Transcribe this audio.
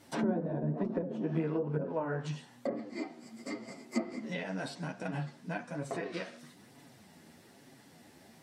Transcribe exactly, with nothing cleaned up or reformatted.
Try that. I think that should be a little bit large. Yeah, that's not gonna not gonna fit yet.